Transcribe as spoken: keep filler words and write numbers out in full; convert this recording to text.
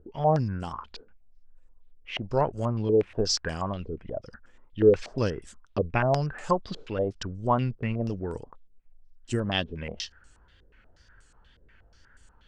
are not. She brought one little fist down onto the other. You're a slave, a bound, helpless slave to one thing in the world, your imagination.